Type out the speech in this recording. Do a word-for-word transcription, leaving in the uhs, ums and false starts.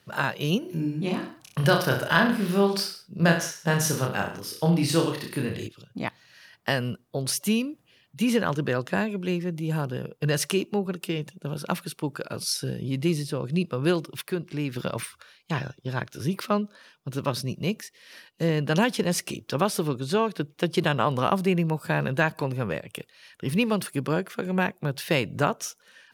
A één, ja. dat werd aangevuld met mensen van elders, om die zorg te kunnen leveren. Ja. En ons team, die zijn altijd bij elkaar gebleven, die hadden een escape-mogelijkheid. Dat was afgesproken als uh, je deze zorg niet meer wilt of kunt leveren, of ja, je raakt er ziek van, want het was niet niks. Uh, dan had je een escape. Daar was ervoor gezorgd dat, dat je naar een andere afdeling mocht gaan en daar kon gaan werken. Er heeft niemand gebruik van gemaakt, maar het feit dat